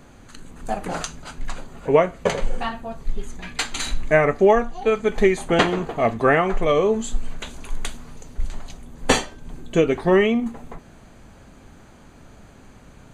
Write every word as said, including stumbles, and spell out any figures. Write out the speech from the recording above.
About a fourth. A what? About a fourth of a teaspoon. Add a fourth of a teaspoon of ground cloves to the cream.